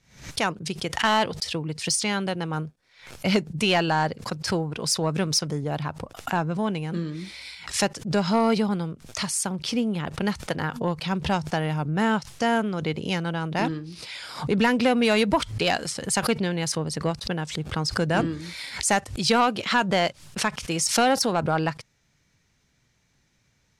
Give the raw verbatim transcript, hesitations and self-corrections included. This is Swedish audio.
vilket är otroligt frustrerande när man delar kontor och sovrum som vi gör här på övervåningen. Mm. För att då hör jag honom tassa omkring här på nätterna och han pratar, jag har möten och det är det ena och det andra. Mm. Och ibland glömmer jag ju bort det, särskilt nu när jag sover så gott med den här flygplanskudden. Mm. Så att jag hade faktiskt, för att sova bra, lagt